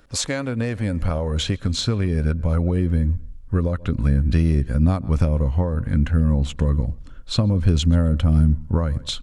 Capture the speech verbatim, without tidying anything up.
The Scandinavian powers he conciliated by waving, reluctantly indeed, and not without a hard internal struggle, some of his maritime rights.